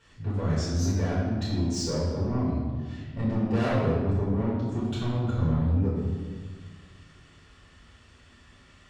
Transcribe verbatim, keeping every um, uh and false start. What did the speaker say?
devices adapted to itself alone, and endowed it with a warmth of tone color in the